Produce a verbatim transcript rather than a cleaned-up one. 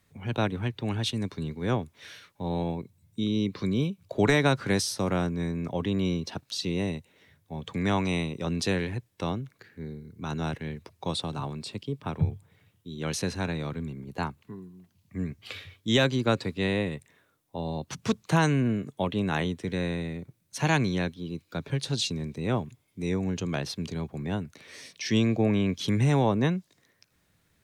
활발히 활동을 하시는 분이고요. 어 이분이 고래가 그랬어라는 어린이 잡지에 어 동명에 연재를 했던 그 만화를 묶어서 나온 책이 바로 이 열세 살의 여름입니다. 음. 음. 이야기가 되게 어 풋풋한 어린 아이들의 사랑 이야기가 펼쳐지는데요. 내용을 좀 말씀드려 보면 주인공인 김혜원은